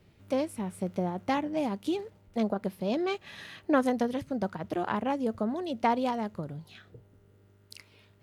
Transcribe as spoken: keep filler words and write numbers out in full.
a sete da tarde aquí en Cuac F M no ciento tres punto catro, a Radio Comunitaria da Coruña.